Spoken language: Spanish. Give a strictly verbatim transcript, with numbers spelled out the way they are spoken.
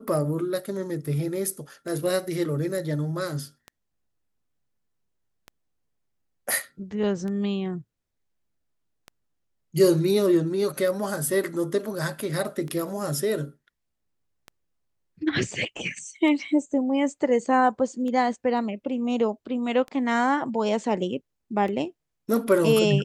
vos la que me metes en esto. La vez pasada dije, Lorena, ya no más. Dios mío. Dios mío, Dios mío, ¿qué vamos a hacer? No te pongas a quejarte, ¿qué vamos a hacer? No sé qué hacer, estoy muy estresada. Pues mira, espérame, primero, primero que nada voy a salir, ¿vale? No, pero Eh,